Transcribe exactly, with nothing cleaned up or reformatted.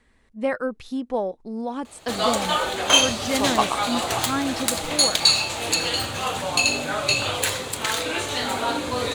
There are people, lots of them, who are generous and kind to the poor.